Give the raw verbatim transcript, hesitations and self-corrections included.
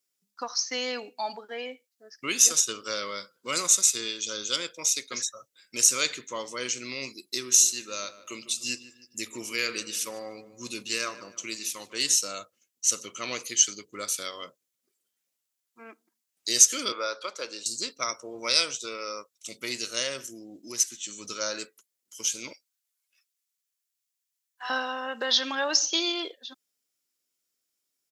corsé ou ambré. Oui, ça c'est vrai, ouais. Ouais, non, ça c'est, j'avais jamais pensé comme ça. Mais c'est vrai que pouvoir voyager le monde et aussi, bah, comme tu dis, découvrir les différents goûts de bière dans tous les différents pays, ça, ça peut vraiment être quelque chose de cool à faire, ouais. Mm. Et est-ce que bah, toi, tu as des idées par rapport au voyage de ton pays de rêve ou où est-ce que tu voudrais aller prochainement? Euh, bah, j'aimerais aussi,